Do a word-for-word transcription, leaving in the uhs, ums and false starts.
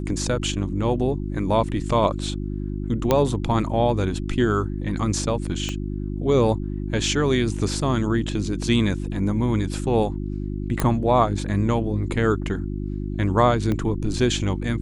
conception of noble and lofty thoughts, who dwells upon all that is pure and unselfish, will, as surely as the sun reaches its zenith and the moon its full, become wise and noble in character, and rise into a position of influence